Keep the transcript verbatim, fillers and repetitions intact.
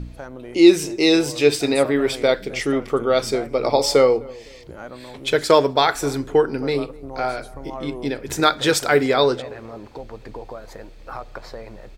is is just in every respect a true progressive, but also checks all the boxes important to me. Uh, you, you know, it's not just ideology.